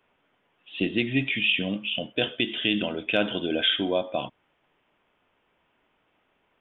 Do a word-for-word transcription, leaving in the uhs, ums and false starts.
Ces exécutions sont perpétrées dans le cadre de la Shoah par